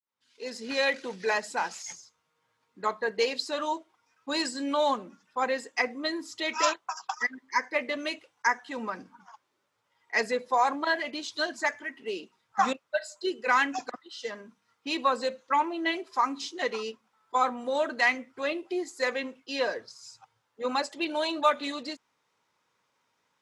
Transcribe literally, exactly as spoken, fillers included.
is here to bless us. Doctor Dev Saroop, who is known for his administrative and academic acumen. As a former additional secretary, University Grant Commission, he was a prominent functionary for more than twenty-seven years. You must be knowing what U G C